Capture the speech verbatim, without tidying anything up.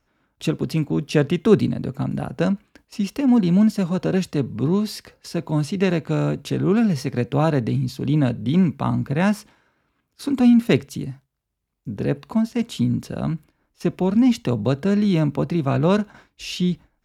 cel puțin cu certitudine deocamdată, sistemul imun se hotărăște brusc să considere că celulele secretoare de insulină din pancreas sunt o infecție. Drept consecință, se pornește o bătălie împotriva lor și